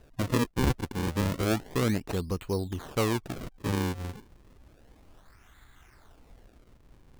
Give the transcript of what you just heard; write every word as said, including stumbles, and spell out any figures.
Old furniture, but will be sold.